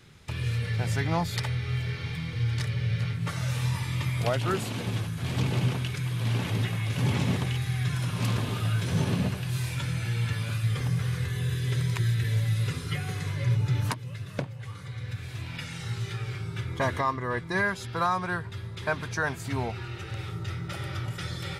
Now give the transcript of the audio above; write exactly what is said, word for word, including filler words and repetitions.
Ten signals. Wipers. Tachometer right there, speedometer, temperature, and fuel.